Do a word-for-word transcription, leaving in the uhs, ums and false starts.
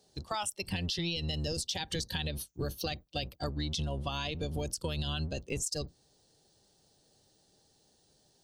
across the country. And then those chapters kind of reflect like a regional vibe of what's going on, but it's still